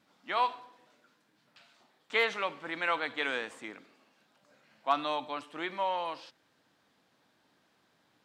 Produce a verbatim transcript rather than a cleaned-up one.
Yo, ¿qué es lo primero que quiero decir? Cuando construimos